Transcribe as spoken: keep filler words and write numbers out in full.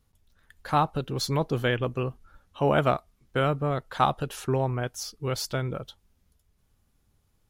Carpet was not available; however, Berber carpet floor mats were standard.